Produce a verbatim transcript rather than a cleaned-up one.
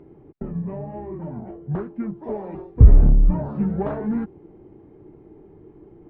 Making false faces, you want it?